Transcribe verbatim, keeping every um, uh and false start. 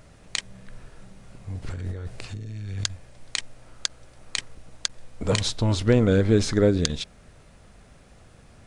Vou pegar aqui. Dá uns tons bem leves a esse gradiente.